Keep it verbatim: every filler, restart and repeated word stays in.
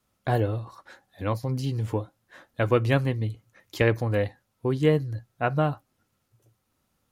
Alors, elle entendit une voix, la voix bien-aimée, qui répondait: « Ho Yen, Ama!